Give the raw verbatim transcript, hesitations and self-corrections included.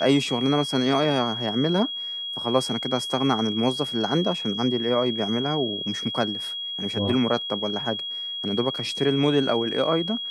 اي شغلانه مثلا اي اي هيعملها، فخلاص انا كده هستغنى عن الموظف اللي عندي عشان عندي الاي اي بيعملها ومش مكلف، يعني مش هديله اه. مرتب ولا حاجه. انا دوبك هشتري الموديل او الاي اي ده